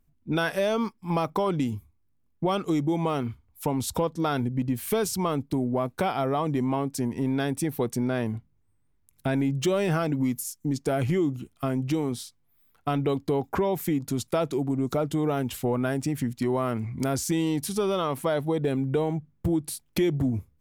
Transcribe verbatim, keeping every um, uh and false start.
Na M. Macaulay, one Oyibo man from Scotland, be the first man to waka around the mountain in nineteen forty-nine, and he joined hand with Mister Hugh and Jones and Doctor Crawford to start Obodo Cattle Ranch for nineteen fifty-one. Na since two thousand five wey dem don put cable